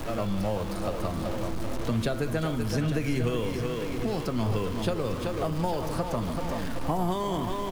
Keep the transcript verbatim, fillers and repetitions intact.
मौत खत्म, तुम चाहते थे ना जिंदगी हो, मौत न हो, चलो चलो अब मौत खत्म। हाँ हाँ